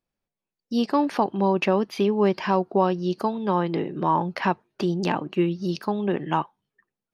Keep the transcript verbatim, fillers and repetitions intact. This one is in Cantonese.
義工服務組只會透過義工內聯網及電郵與義工聯絡